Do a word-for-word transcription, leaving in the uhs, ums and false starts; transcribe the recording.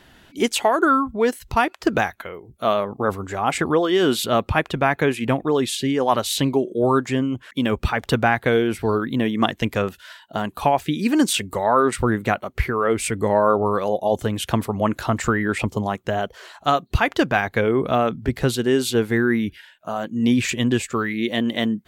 It's harder with pipe tobacco, uh, Reverend Josh. It really is. Uh, pipe tobaccos, you don't really see a lot of single origin, you know, pipe tobaccos where, you know, you might think of uh, coffee, even in cigars where you've got a Puro cigar where all, all things come from one country or something like that. Uh, pipe tobacco, uh, because it is a very uh, niche industry and, and